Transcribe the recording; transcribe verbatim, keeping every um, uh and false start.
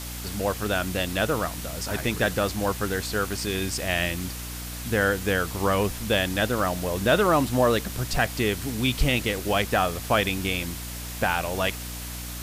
does more for them than NetherRealm does. I, I think agree. that does more for their services and their their growth than NetherRealm will. NetherRealm's more like a protective, we can't get wiped out of the fighting game battle. Like,